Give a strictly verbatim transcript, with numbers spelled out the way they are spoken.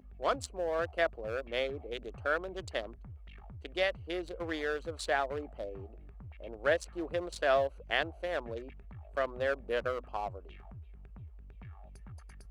Once more, Kepler made a determined attempt to get his arrears of salary paid and rescue himself and family from their bitter poverty.